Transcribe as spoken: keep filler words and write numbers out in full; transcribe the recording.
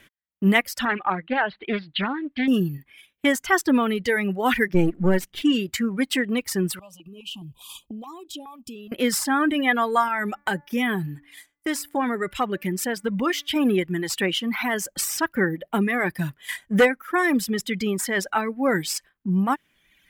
Next time, our guest is John Dean. His testimony during Watergate was key to Richard Nixon's resignation. Now John Dean is sounding an alarm again. This former Republican says the Bush-Cheney administration has suckered America. Their crimes, Mister Dean says, are worse. Much